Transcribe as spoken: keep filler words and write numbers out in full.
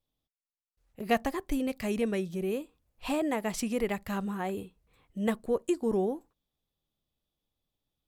Gatagatĩ-inĩ ka irĩma igĩrĩ hena gacigĩrĩra ka maĩ, nakuo igũrũ